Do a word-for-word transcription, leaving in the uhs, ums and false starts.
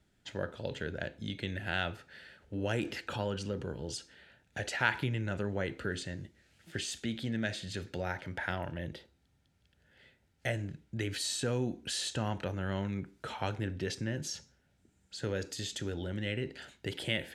to our culture that you can have white college liberals attacking another white person for speaking the message of black empowerment. And they've so stomped on their own cognitive dissonance so as just to eliminate it. They can't